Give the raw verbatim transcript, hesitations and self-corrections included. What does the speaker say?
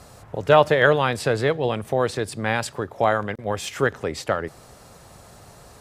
Well, Delta Airlines says it will enforce its mask requirement more strictly starting